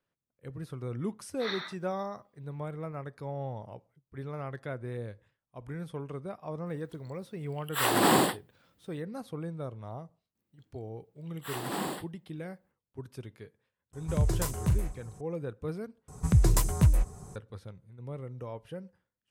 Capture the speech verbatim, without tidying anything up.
எப்படி சொல்கிறது, லுக்ஸை வச்சு தான் இந்த மாதிரிலாம் நடக்கும், இப்படிலாம் நடக்காது அப்படின்னு சொல்கிறத அவரால் ஏற்றுக்க முடியல. So he wanted to it. So என்ன சொல்லியிருந்தாருன்னா, இப்போது உங்களுக்கு ஒரு விஷயம் பிடிக்கல, பிடிச்சிருக்கு, ரெண்டு ஆப்ஷன் இருக்குது. You can follow that person, that person, இந்த மாதிரி ரெண்டு ஆப்ஷன்.